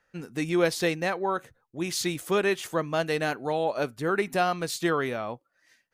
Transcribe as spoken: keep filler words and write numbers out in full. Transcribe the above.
The U S A Network, we see footage from Monday Night Raw of Dirty Dom Mysterio